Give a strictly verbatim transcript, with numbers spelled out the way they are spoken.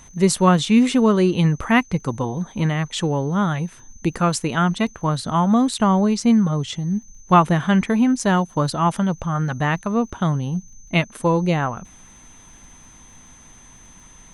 This was usually impracticable in actual life because the object was almost always in motion, while the hunter himself was often upon the back of a pony at full gallop.